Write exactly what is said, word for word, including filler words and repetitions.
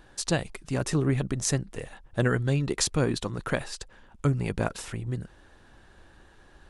mistake, the artillery had been sent there, and it remained exposed on the crest only about three minutes.